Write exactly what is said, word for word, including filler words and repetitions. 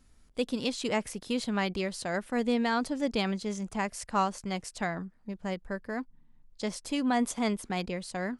They can issue execution, my dear sir, for the amount of the damages and tax costs next term, replied Perker. Just two months hence, my dear sir.